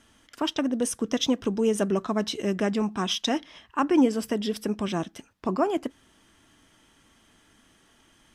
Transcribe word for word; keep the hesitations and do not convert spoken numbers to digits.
zwłaszcza gdyby skutecznie próbuje zablokować gadziom paszczę, aby nie zostać żywcem pożartym. Pogonie te